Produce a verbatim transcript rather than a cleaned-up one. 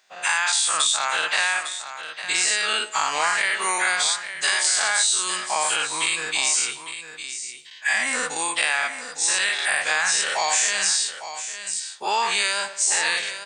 apps or starter tabs, disable unwanted programs that start soon after booting P C. And in the boot tab, select Advanced Options. Over here, select